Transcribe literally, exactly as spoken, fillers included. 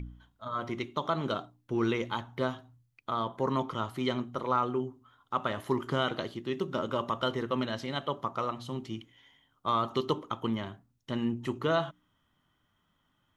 eh, di TikTok kan nggak boleh ada eh, pornografi yang terlalu apa ya vulgar kayak gitu. Itu nggak nggak bakal direkomendasiin atau bakal langsung ditutup akunnya. Dan juga